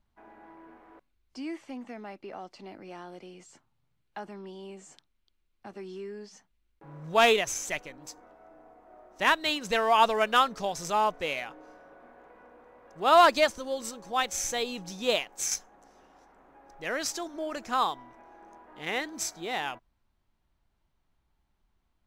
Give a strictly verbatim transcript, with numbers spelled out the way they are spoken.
Do you think there might be alternate realities? Other me's? Other you's? Wait a second. That means there are other unknown courses, aren't there? Well, I guess the world isn't quite saved yet. There is still more to come. And, yeah.